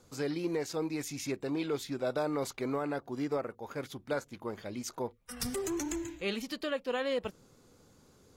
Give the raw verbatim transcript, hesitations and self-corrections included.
Del I N E son diecisiete mil los ciudadanos que no han acudido a recoger su plástico en Jalisco. El Instituto Electoral y de